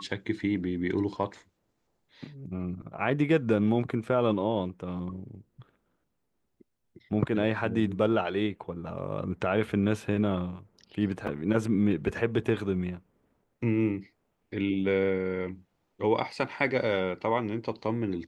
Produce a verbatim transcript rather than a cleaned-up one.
شك فيه، بي بيقولوا خطف. مم. عادي جدا، ممكن فعلا اه انت ممكن اي حد يتبلى عليك، ولا انت عارف الناس هنا في بتحب ناس م- بتحب تخدم يعني. امم ال هو احسن حاجه آه، طبعا ان انت تطمن